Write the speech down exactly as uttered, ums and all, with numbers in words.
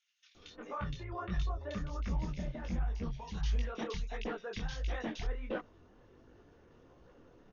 Party one never say no to say a girl to fuck. We love you wicked cause the girl get ready to